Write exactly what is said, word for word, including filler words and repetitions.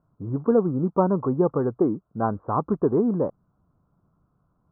இவ்வளவு இனிப்பான கொய்யா பழத்தை நான் சாப்பிட்டதே இல்லை.